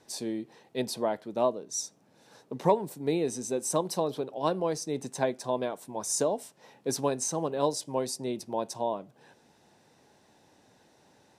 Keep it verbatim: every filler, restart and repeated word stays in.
to interact with others. The problem for me is, is that sometimes when I most need to take time out for myself is when someone else most needs my time.